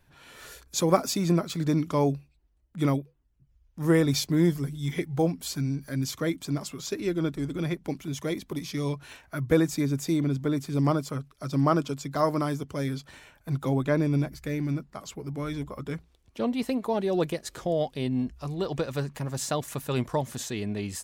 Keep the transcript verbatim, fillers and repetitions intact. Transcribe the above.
So that season actually didn't go, you know, really smoothly. You hit bumps and, and scrapes, and that's what City are going to do. They're going to hit bumps and scrapes, but it's your ability as a team and his ability as a manager, as a manager to galvanise the players and go again in the next game, and that's what the boys have got to do. John, do you think Guardiola gets caught in a little bit of a kind of a self-fulfilling prophecy in these